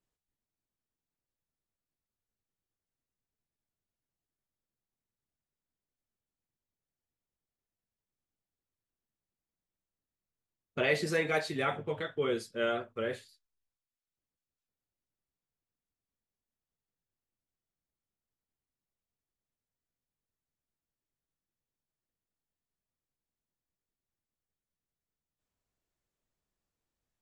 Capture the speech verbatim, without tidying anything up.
Prestes a engatilhar com qualquer coisa. É, prestes.